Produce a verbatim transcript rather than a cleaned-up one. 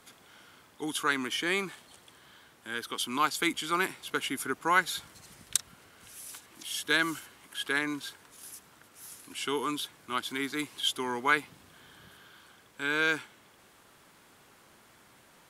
all-terrain machine. Uh, it's got some nice features on it, especially for the price. Its stem extends and shortens, nice and easy to store away. Uh,